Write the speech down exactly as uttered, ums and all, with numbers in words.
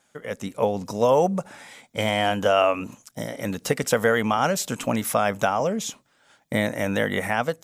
at the Old Globe, and um, and the tickets are very modest. They're twenty-five dollars, and, and there you have it.